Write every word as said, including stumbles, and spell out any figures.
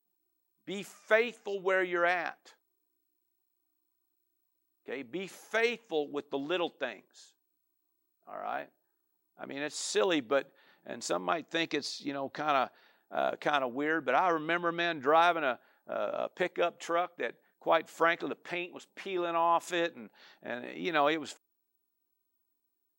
Be faithful where you're at. Okay, be faithful with the little things. All right? I mean, it's silly, but, and some might think it's, you know, kind of uh, kind of weird, but I remember, man, driving a, a pickup truck that, quite frankly, the paint was peeling off it, and, and you know, it was